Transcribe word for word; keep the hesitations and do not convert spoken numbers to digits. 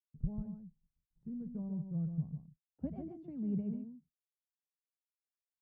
Apply. See McDonald's dot com. Put industry leading